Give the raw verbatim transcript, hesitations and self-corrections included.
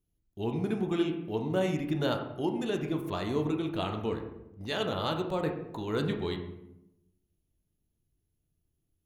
ഒന്നിനു മുകളിൽ ഒന്നായി ഇരിക്കുന്ന ഒന്നിലധികം ഫ്ലൈ ഓവറുകൾ കാണുമ്പോൾ ഞാൻ ആകപ്പാടെ കുഴഞ്ഞുപോയി.